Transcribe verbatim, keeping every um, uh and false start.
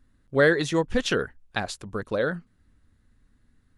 "Where is your pitcher?" asked the bricklayer.